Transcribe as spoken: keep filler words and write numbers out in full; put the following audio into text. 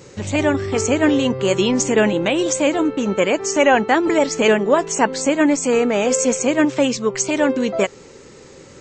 Seron G, Seron LinkedIn, Seron Email, Seron Pinterest, Seron Tumblr, Seron WhatsApp, Seron S M S, Seron Facebook, Seron Twitter.